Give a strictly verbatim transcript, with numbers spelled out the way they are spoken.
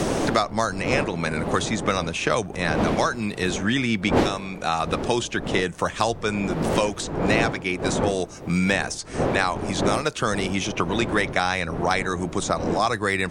about Martin Andelman, and of course he's been on the show, and uh, Martin has really become uh, the poster kid for helping the folks navigate this whole mess. Now, he's not an attorney, he's just a really great guy and a writer who puts out a lot of great information.